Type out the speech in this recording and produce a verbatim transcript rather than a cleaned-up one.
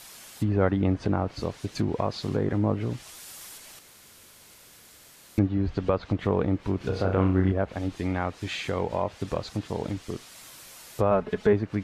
These are the ins and outs of the two oscillator module. And use the bus control input, as I don't really have anything now to show off the bus control input. But it basically